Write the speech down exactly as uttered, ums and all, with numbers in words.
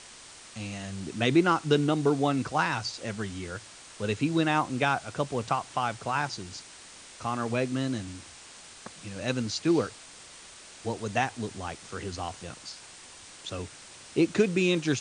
And maybe not the number one class every year, but if he went out and got a couple of top five classes, Connor Wegman and, you know, Evan Stewart, what would that look like for his offense? So it could be interesting.